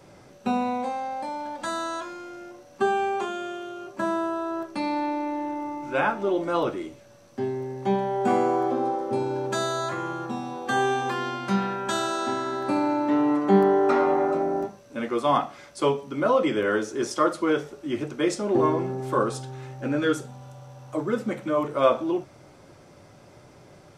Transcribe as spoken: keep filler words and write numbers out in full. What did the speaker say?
That little melody and it goes on. So the melody there is, it starts with, you hit the bass note alone first, and then there's a rhythmic note, a uh, little